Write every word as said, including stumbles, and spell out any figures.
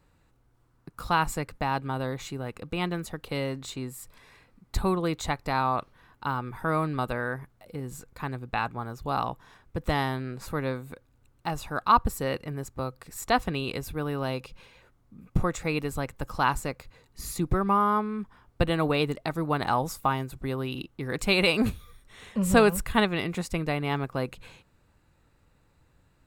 classic bad mother. She like abandons her kid. She's totally checked out. Um, her own mother is kind of a bad one as well. But then sort of as her opposite in this book, Stephanie is really like portrayed as like the classic super mom, but in a way that everyone else finds really irritating. Mm-hmm. So it's kind of an interesting dynamic. Like